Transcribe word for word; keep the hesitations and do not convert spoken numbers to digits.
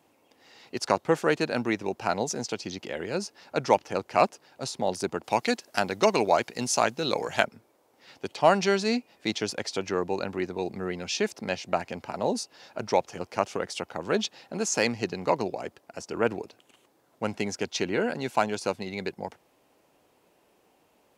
It's got perforated and breathable panels in strategic areas, a drop-tail cut, a small zippered pocket, and a goggle wipe inside the lower hem. The Tarn jersey features extra durable and breathable merino shift mesh back and panels, a drop-tail cut for extra coverage, and the same hidden goggle wipe as the Redwood. When things get chillier and you find yourself needing a bit more